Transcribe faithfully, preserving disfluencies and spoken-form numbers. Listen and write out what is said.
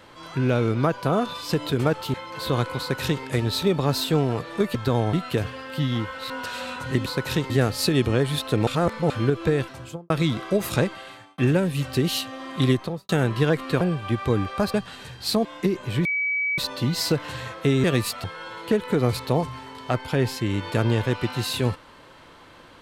Le matin, cette matinée sera consacrée à une célébration eucharistique qui est consacrée, bien célébrée justement le père Jean-Marie Onfray, l'invité. Il est ancien directeur du pôle pastoral, santé et justice et reste quelques instants après ces dernières répétitions